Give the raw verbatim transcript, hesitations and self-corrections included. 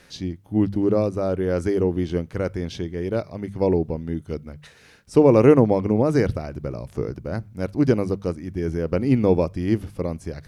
kultúra, zárja az Eurovision kreténségeire, amik valóban működnek. Szóval a Renault Magnum azért állt bele a földbe, mert ugyanazok az idézőjelben innovatív, franciák